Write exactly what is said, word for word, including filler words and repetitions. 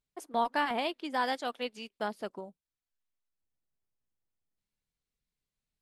बस मौका है कि ज्यादा चॉकलेट जीत पा सको।